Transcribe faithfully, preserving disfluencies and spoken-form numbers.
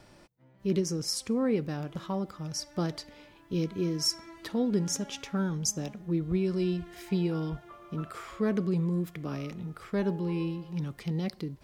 It is a story about the Holocaust, but it is told in such terms that we really feel incredibly moved by it, incredibly, you know, connected.